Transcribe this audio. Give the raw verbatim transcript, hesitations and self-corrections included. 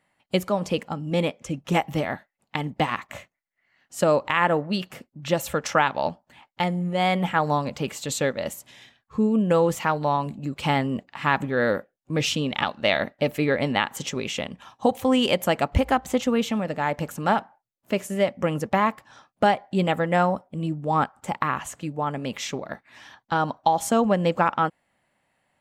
it's going to take a minute to get there and back. So add a week just for travel, and then how long it takes to service. Who knows how long you can have your machine out there if you're in that situation. Hopefully it's like a pickup situation where the guy picks them up, fixes it, brings it back, but you never know, and you want to ask. You want to make sure. Um, also, when they've got on